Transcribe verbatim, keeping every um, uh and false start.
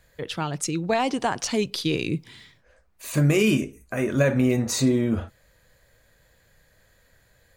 spirituality. Where did that take you? For me, it led me into